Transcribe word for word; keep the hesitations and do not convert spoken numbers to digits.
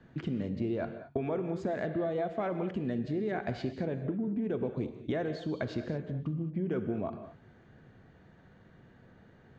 mulkin Najeriya. Umar Musa Yar'adua ya fara mulkin Najeriya a shekarar dubu biyu da bakwai, ya rasu a shekarar dubu biyu da goma.